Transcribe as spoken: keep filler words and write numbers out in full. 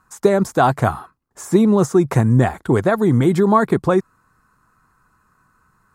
Stamps dot com. Seamlessly connect with every major marketplace.